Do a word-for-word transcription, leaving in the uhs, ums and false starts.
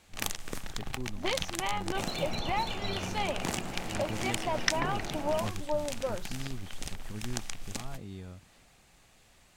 This man looks exactly the same, except that now the roles were reversed.